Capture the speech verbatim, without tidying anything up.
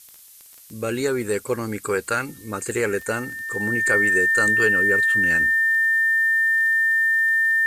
Baliabide ekonomikoetan, materialetan, komunikabideetan duen oihartzunean.